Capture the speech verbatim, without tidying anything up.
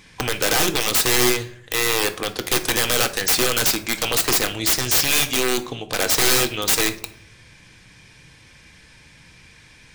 comentar algo, no sé, eh, de pronto que te llame la atención, así que digamos que sea muy sencillo como para hacer, no sé.